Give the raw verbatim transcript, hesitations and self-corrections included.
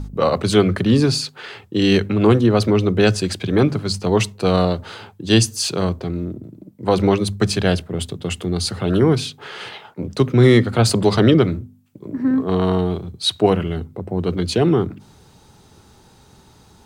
определенный кризис, и многие, возможно, боятся экспериментов из-за того, что есть там возможность потерять просто то, что у нас сохранилось. Тут мы как раз с Абдулхамидом mm-hmm. э, спорили по поводу одной темы.